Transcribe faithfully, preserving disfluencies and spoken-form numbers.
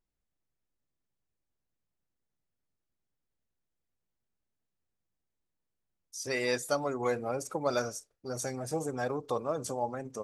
Sí, está muy bueno. Es como las, las animaciones de Naruto, ¿no? En su momento.